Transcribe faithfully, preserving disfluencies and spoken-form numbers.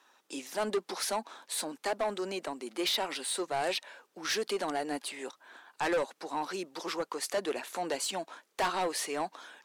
et vingt-deux pour cent sont abandonnés dans des décharges sauvages ou jetés dans la nature. Alors, pour Henri Bourgeois-Costa de la fondation Tara Océan,